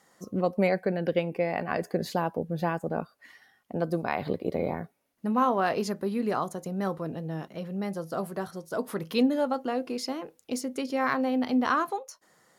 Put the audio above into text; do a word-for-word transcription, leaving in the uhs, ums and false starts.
wat meer kunnen drinken en uit kunnen slapen op een zaterdag. En dat doen we eigenlijk ieder jaar. Normaal uh, is er bij jullie altijd in Melbourne een uh, evenement dat het overdag dat het ook voor de kinderen wat leuk is. Hè? Is het dit jaar alleen in de avond?